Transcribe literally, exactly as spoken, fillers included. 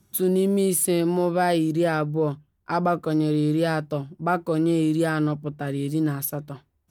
otu n'ime ise mụbaa iri abụọ agbakọnyere iri atọ gbakọnye iri anọ pụtara iri na asatọ.